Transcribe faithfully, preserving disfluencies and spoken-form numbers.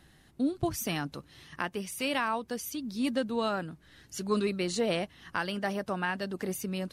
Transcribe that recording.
um por cento, a terceira alta seguida do ano. Segundo o I B G E, além da retomada do crescimento